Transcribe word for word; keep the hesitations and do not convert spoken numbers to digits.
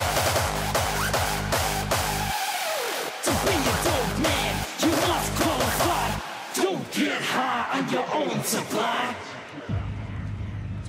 To be a dope man, you must qualify. Don't get high on your own supply.